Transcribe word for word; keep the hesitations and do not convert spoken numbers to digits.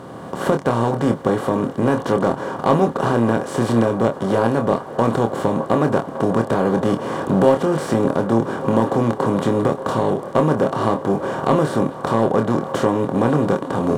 ꯐꯠꯇ ꯍꯥꯎꯗꯤ ꯄꯩꯐꯝ ꯅꯠꯇ꯭ꯔꯒ ꯑꯃꯨꯛ ꯍꯟꯅ ꯁꯤꯖꯤꯟꯅꯕ ꯌꯥꯅꯕ ꯑꯣꯟꯊꯣꯛꯐꯝ ꯑꯃꯗ ꯄꯨꯕ ꯇꯥꯔꯕꯗꯤ ꯕꯣꯇꯜꯁꯤꯡ ꯑꯗꯨ ꯃꯈꯨꯝ ꯈꯨꯝꯖꯤꯟꯕ ꯈꯥꯎ ꯑꯃꯗ ꯍꯥꯞꯄꯨ ꯑꯃꯁꯨꯡ ꯈꯥꯎ ꯑꯗꯨ ꯇ꯭ꯔꯪꯛ ꯃꯅꯨꯡꯗ ꯊꯝꯃꯨ꯫